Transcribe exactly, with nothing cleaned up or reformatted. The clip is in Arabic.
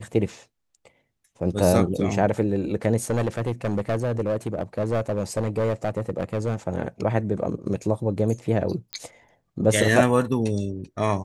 يختلف. فانت بالظبط مش اه. عارف اللي اللي كان السنه اللي فاتت كان بكذا، دلوقتي بقى بكذا، طب السنه الجايه بتاعتي هتبقى كذا، فالواحد بيبقى متلخبط جامد فيها قوي. بس يعني ف... انا برضو اه